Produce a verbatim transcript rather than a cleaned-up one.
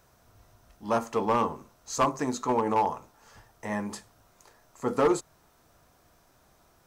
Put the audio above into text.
left alone. Something's going on. And for those